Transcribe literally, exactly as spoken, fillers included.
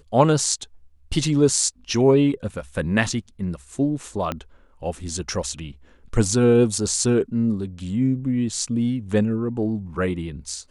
honest, pitiless joy of a fanatic in the full flood of his atrocity preserves a certain lugubriously venerable radiance.